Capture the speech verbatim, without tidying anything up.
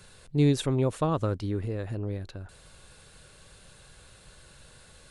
News from your father, do you hear, Henrietta?